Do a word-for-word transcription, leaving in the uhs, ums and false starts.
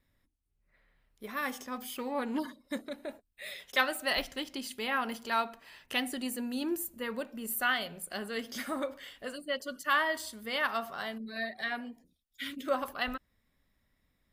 Ja, ich glaube schon. Ich glaube, es wäre echt richtig schwer und ich glaube, kennst du diese Memes? There would be signs. Also ich glaube, es ist ja total schwer auf einmal, ähm, wenn du auf einmal